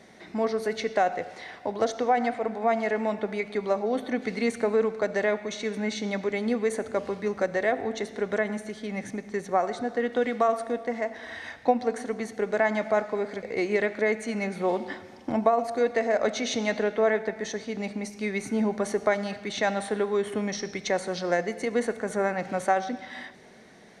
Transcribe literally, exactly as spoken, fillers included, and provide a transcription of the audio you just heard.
Можу зачитати. Облаштування, фарбування, ремонт об'єктів благоустрою, підрізка, вирубка дерев, кущів, знищення бур'янів, висадка, побілка дерев, участь в прибиранні стихійних сміттєзвалищ на території Балтської ОТГ, комплекс робіт з прибирання паркових і рекреаційних зон Балтської ОТГ, очищення тротуарів та пішохідних містків від снігу, посипання їх піщано-сольовою сумішю під час ожеледиці, висадка зелених насаджень,